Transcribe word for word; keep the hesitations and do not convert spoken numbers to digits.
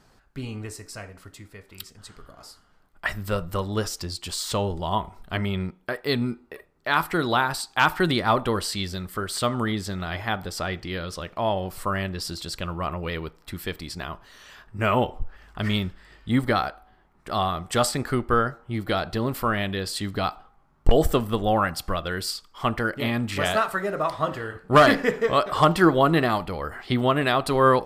being this excited for two fifties and Supercross. The the list is just so long. I mean, in after last after the outdoor season, for some reason I had this idea. I was like, oh, Ferrandis is just going to run away with two fifties now. No, I mean, you've got um, Justin Cooper, you've got Dylan Ferrandis, you've got both of the Lawrence brothers, Hunter yeah, and Jet. Let's not forget about Hunter. Right. Hunter won an outdoor. He won an outdoor